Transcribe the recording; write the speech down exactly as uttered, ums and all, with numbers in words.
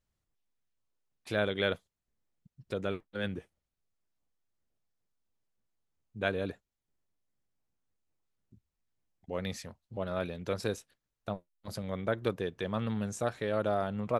Claro, claro, totalmente. Dale, dale. Buenísimo. Bueno, dale. Entonces, estamos en contacto. Te, te mando un mensaje ahora en un rato.